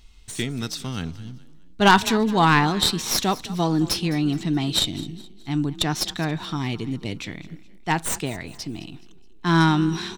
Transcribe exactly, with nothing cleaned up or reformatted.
Game, that's fine. But after a while, she stopped volunteering information and would just go hide in the bedroom. That's scary to me. Um,